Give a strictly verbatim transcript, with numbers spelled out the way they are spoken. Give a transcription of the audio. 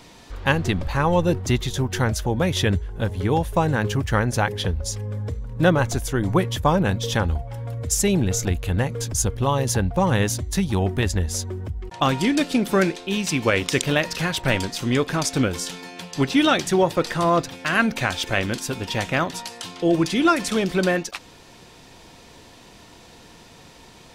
and empower the digital transformation of your financial transactions. No matter through which finance channel, seamlessly connect suppliers and buyers to your business. Are you looking for an easy way to collect cash payments from your customers? Would you like to offer card and cash payments at the checkout? Or would you like to implement